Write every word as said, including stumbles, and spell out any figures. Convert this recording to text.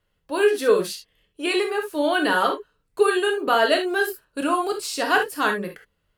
پُرجوش ییٚلہ مےٚ فون آو کُلنُن بالن منٛز روومُت شہر ژھانٛڈنہٕ۔